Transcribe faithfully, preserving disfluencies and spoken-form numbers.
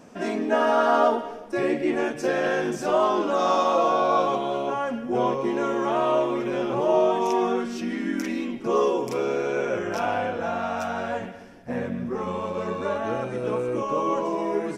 Now, taking a chance on love, I'm walking around a horseshoeing clover I lie, and brother rabbit, of course,